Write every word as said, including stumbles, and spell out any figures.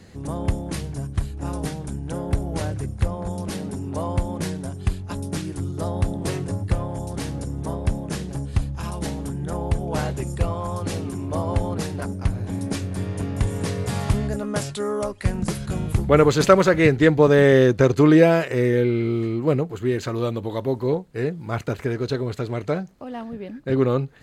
Bueno, pues estamos aquí en tiempo de tertulia. El, bueno, pues voy a ir saludando poco a poco. ¿eh? Marta Azquedecocha, ¿cómo estás, Marta? Hola, muy bien. Egunon.